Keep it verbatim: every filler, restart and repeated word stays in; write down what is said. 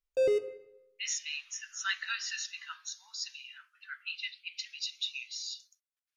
This means that psychosis becomes more severe with repeated intermittent use.